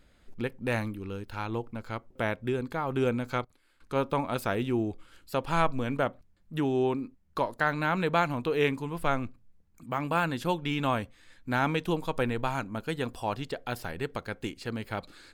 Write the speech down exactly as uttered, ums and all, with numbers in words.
เล็กแดงอยู่เลยทารกนะครับแปดเดือนเก้าเดือนนะครับก็ต้องอาศัยอยู่สภาพเหมือนแบบอยู่เกาะกลางน้ำในบ้านของตัวเองคุณผู้ฟังบางบ้านเนี่ยโชคดีหน่อยน้ำไม่ท่วมเข้าไปในบ้านมันก็ยังพอที่จะอาศัยได้ปกติใช่ไหมครับ